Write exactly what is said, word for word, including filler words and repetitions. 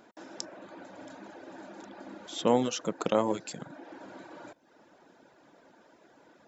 солнышко караоке